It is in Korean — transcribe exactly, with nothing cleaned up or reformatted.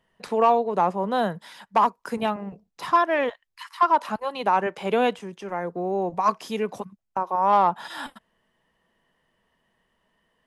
돌아오고 나서는 막 그냥 차를 차 차가 당연히 나를 배려해 줄 줄 알고 막 길을 건너다가